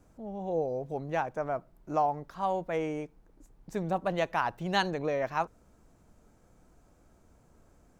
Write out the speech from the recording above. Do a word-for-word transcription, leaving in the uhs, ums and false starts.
โอ้โหผมอยากจะแบบลองเข้าไปซึมซับบรรยากาศที่นั่นจังเลยครับ